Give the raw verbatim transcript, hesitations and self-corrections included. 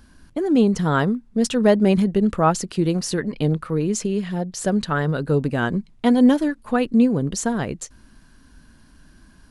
In the meantime, Mister Redmayne had been prosecuting certain inquiries he had some time ago begun, and another quite new one besides.